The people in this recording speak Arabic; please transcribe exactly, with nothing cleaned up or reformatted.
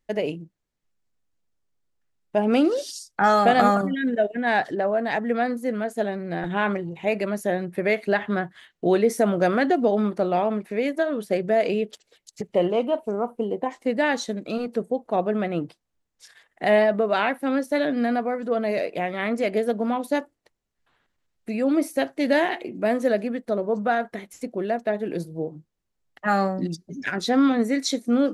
ده ايه؟ فاهماني؟ اه فانا اه مثلا لو انا لو انا قبل ما انزل مثلا هعمل حاجه، مثلا فراخ لحمه ولسه مجمده، بقوم مطلعاها من الفريزر وسايباها ايه في التلاجة في الرف اللي تحت ده، عشان ايه تفك عقبال ما نيجي. آه ببقى عارفه مثلا ان انا برضو انا يعني عندي اجازه جمعه وسبت. في يوم السبت ده بنزل اجيب الطلبات بقى بتاعتي كلها بتاعت الاسبوع، اه عشان ما نزلش في نو-